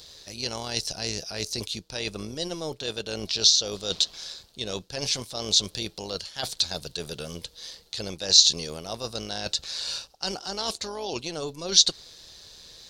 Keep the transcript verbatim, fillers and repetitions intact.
You know, I, th I, I think you pay the minimal dividend just so that, you know, pension funds and people that have to have a dividend can invest in you. And other than that, and, and after all, you know, most